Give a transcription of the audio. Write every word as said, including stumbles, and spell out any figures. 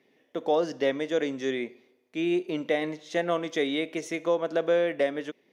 to cause damage और injury, कि intention होनी चाहिए किसी को मतलब डैमेज